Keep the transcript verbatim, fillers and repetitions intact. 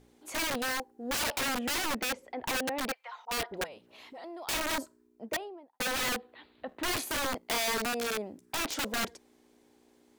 tell you why I learned this, and I learned it the hard way. لأنه I was دايما I was a person uh, introvert